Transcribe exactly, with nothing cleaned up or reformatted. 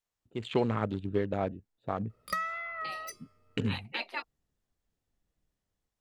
Questionados de verdade, sabe? É. É é que a